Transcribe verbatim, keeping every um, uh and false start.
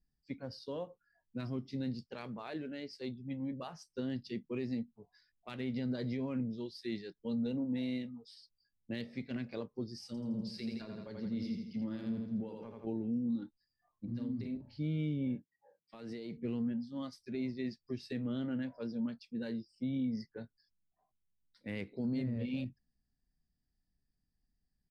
fica só na rotina de trabalho, né? Isso aí diminui bastante. Aí, por exemplo, parei de andar de ônibus, ou seja, tô andando menos, né? Fica naquela posição sentada para dirigir, que não é muito boa para a coluna. Então, hum. tenho que fazer aí pelo menos umas três vezes por semana, né? Fazer uma atividade física, é, comer é. bem.